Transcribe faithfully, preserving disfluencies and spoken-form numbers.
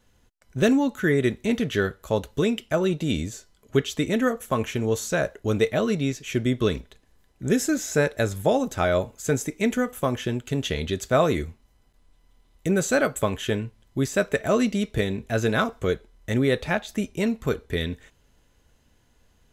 Then we'll create an integer called blink L E Ds, which the interrupt function will set when the L E Ds should be blinked. This is set as volatile since the interrupt function can change its value. In the setup function, we set the L E D pin as an output and we attach the input pin.